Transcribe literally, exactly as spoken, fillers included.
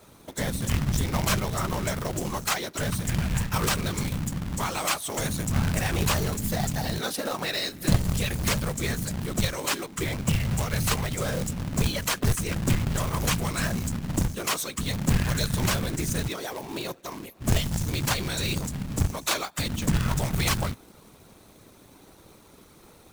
Si no me lo gano, le robo uno a calle trece. Hablan de mí, palabrazo ese. Era mi baño Z, él no se lo merece. Quieren que tropiece, yo quiero verlo bien. Por eso me llueve, billetes de cien. Yo no busco a nadie, yo no soy quien. Por eso me bendice Dios y a los míos también. Mi país me dijo, no te la eches, no confíes por